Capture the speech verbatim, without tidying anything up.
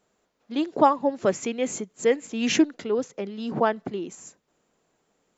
Ling Kwang Home for Senior Citizens Yishun Close and Li Hwan Place